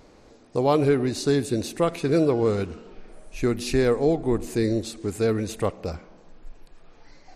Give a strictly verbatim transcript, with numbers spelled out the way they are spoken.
The one who receives instruction in the word should share all good things with their instructor.